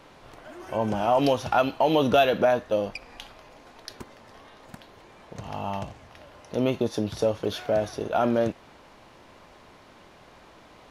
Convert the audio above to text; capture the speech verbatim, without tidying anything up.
Oh my, I almost, I almost got it back though. Wow. They're making some selfish passes. I meant.